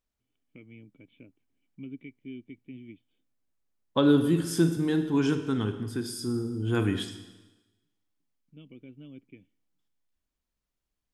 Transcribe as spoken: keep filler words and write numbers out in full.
Para mim é um bocado chato. Mas o que é que, o que, é que tens visto? Olha, vi recentemente o Agente da Noite, não sei se já viste. Não, por acaso não, é de quê?